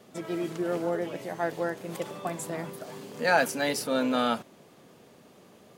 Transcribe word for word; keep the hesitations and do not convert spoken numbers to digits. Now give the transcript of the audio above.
Does it give you to be rewarded with your hard work and get the points there? Yeah, it's nice when uh,